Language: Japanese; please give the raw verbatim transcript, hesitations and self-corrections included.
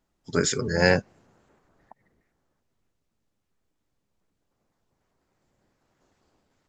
ことですよね。